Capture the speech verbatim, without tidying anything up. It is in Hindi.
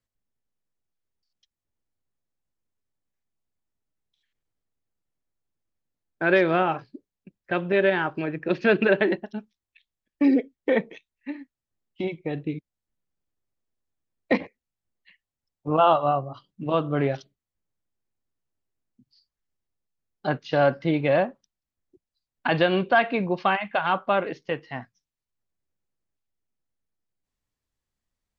अरे वाह। कब दे रहे हैं आप मुझे कब पंद्रह हजार? ठीक है ठीक। वाह वाह वाह, बहुत बढ़िया। अच्छा ठीक है। अजंता की गुफाएं कहाँ पर स्थित हैं?